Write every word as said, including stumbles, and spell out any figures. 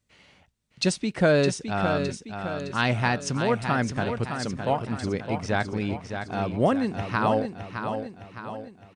Just because, just because, um, just because um, I had some more time to kind of put some thought into it, exactly, exactly. Uh, one, how, how, how.